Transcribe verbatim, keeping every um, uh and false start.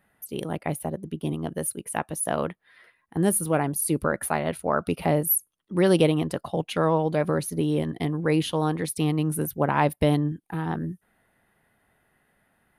like I said at the beginning of this week's episode. And this is what I'm super excited for, because really getting into cultural diversity and, and racial understandings is what I've been um,